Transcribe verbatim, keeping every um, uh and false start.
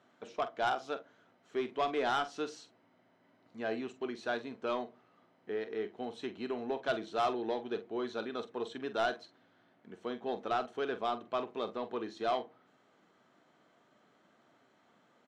a sua casa, feito ameaças, e aí os policiais então é, é, conseguiram localizá-lo logo depois, ali nas proximidades. Ele foi encontrado, foi levado para o plantão policial